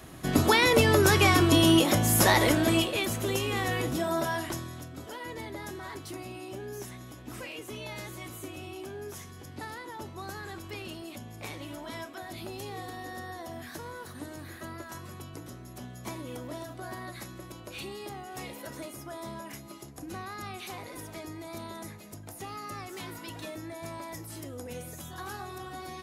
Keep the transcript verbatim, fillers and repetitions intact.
When you look at me, suddenly it's clear you're burning up my dreams. Crazy as it seems, I don't wanna be anywhere but here. Anywhere but here is the place where my head is spinning. Time is beginning to race away.